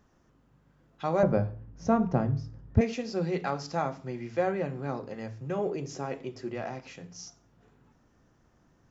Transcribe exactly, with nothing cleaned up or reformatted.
However, sometimes patients who hate our staff may be very unwell and have no insight into their actions.